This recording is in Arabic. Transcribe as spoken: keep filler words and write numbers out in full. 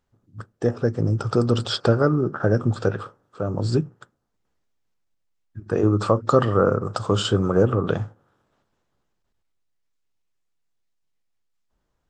بتتيح لك ان انت تقدر تشتغل حاجات مختلفة. فاهم قصدي؟ انت ايه بتفكر، آه، تخش المجال ولا ايه؟